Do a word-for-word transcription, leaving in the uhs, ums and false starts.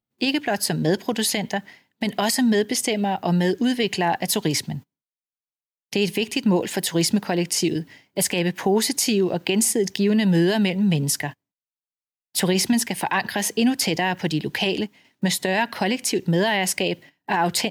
Ikke blot som medproducenter, men også medbestemmere og medudviklere af turismen. Det er et vigtigt mål for turismekollektivet at skabe positive og gensidigt givende møder mellem mennesker. Turismen skal forankres endnu tættere på de lokale med større kollektivt medejerskab og autentisk